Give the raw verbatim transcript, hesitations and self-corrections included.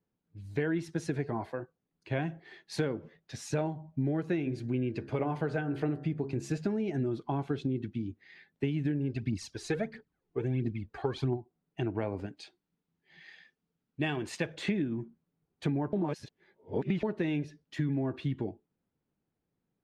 very specific offer. Okay. So to sell more things, we need to put offers out in front of people consistently. And those offers need to be, they either need to be specific or they need to be personal and relevant. Now in step two, to more people, more things to more people.